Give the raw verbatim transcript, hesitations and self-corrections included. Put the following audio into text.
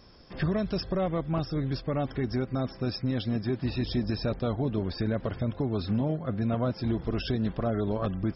Фігуранта справы аб масавых беспарадках дзевятнаццатага снежня дзве тысячы дзесятага года Васіля Парфянкова зноў абвінавацілі ў парушэнні правілаў адбыцця